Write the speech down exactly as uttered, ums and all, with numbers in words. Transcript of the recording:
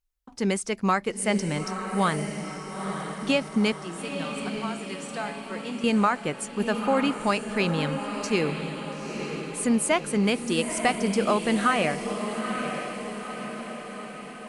Optimistic market sentiment. one. Gift Nifty signals a positive start for Indian markets with a forty point premium. two. Sensex and Nifty expected to open higher.